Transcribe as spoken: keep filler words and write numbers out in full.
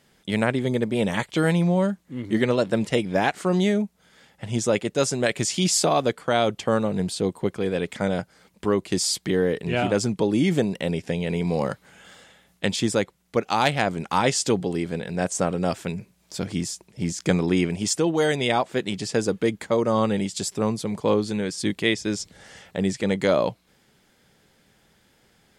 you're not even going to be an actor anymore? Mm-hmm. You're going to let them take that from you? And he's like, it doesn't matter, because he saw the crowd turn on him so quickly that it kind of broke his spirit, and yeah. he doesn't believe in anything anymore. And she's like, but I haven't. I still believe in it, and that's not enough. And so he's he's going to leave. And he's still wearing the outfit, and he just has a big coat on, and he's just thrown some clothes into his suitcases, and he's going to go.